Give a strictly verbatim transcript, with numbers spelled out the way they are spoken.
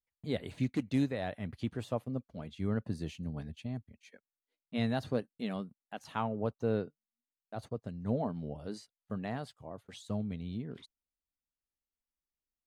Yeah, if you could do that and keep yourself in the points, you were in a position to win the championship. And that's what, you know, that's how what the that's what the norm was for NASCAR for so many years.